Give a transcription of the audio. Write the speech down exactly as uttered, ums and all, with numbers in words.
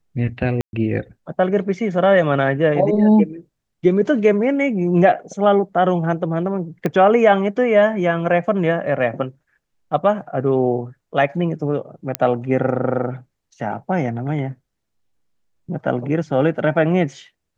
Metal Gear. Metal Gear P C serah yang mana aja. Intinya Oh, game, game itu game ini nggak selalu tarung hantem-hantem kecuali yang itu ya, yang Raven ya, eh Raven apa? Aduh, Lightning itu Metal Gear siapa ya namanya? Metal Gear Solid Revenge.